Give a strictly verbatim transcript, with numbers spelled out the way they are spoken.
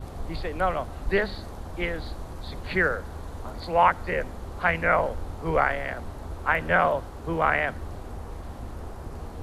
He said, no, no, this is secure. It's locked in. I know who I am. I know who I am.